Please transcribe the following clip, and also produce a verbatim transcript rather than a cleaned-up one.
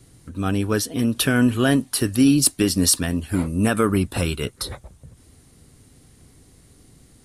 Money was in turn lent to these businessmen who never repaid it.